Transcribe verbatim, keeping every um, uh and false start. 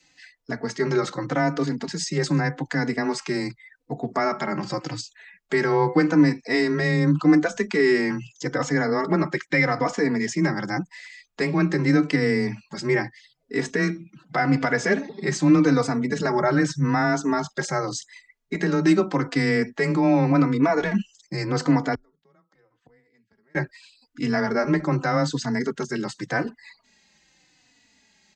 la cuestión de los contratos, entonces sí es una época, digamos que ocupada para nosotros. Pero cuéntame, eh, me comentaste que ya te vas a graduar, bueno, te, te graduaste de medicina, ¿verdad? Tengo entendido que, pues mira, este, para mi parecer, es uno de los ambientes laborales más, más pesados. Y te lo digo porque tengo, bueno, mi madre, eh, no es como tal doctora, pero fue enfermera. Y la verdad me contaba sus anécdotas del hospital